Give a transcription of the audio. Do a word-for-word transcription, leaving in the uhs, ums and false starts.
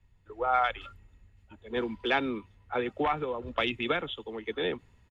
lugar y, y tener un plan adecuado a un país diverso como el que tenemos.